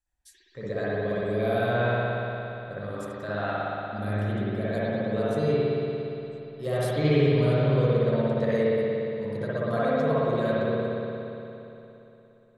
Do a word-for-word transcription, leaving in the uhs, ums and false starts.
Kerjaan gua juga terus kita bagi juga kan kebetulan sih ya harus pilih mana dulu kita mau kerjain mau kita korbanin tuh waktunya tuh